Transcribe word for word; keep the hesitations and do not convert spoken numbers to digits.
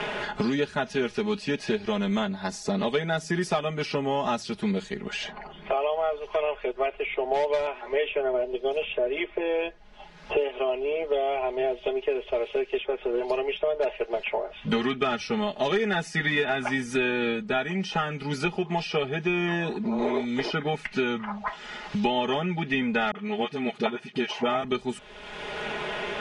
روی خط ارتباطی تهران من هستن. آقای نصیری سلام به شما، عصرتون بخیر باشه. سلام عرض می‌کنم خدمت شما و همه شنوندگان شریف تهرانی و همه عزیزانی که در سراسر کشور صدای ما رو میشنوند در خدمت شما هستم. درود بر شما. آقای نصیری عزیز، در این چند روزه خب ما شاهد میشه گفت باران بودیم در نقاط مختلف کشور، به خصوص